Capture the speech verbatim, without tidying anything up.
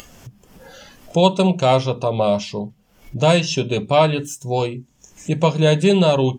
Потым кажа Тамашу: «Дай сюды палец твой і паглядзі на рукі